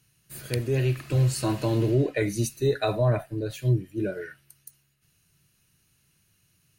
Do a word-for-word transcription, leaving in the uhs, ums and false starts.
Fredericton-Saint-Andrew existait avant la fondation du village.